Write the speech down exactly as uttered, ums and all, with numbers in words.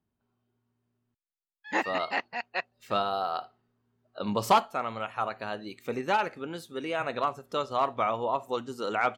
ف ف انبسطت انا من الحركه هذيك. فلذلك بالنسبه لي انا جراند ثيفت اوتو أربعة هو افضل جزء لعبته